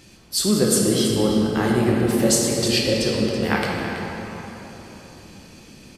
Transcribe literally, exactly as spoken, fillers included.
Zusätzlich wurden einige befestigte Städte und Märkte